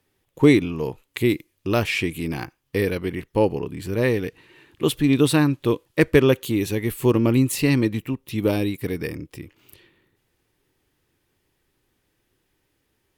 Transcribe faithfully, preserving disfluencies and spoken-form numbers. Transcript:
quello che la Shekinah era per il popolo di Israele, lo Spirito Santo è per la Chiesa che forma l'insieme di tutti i vari credenti.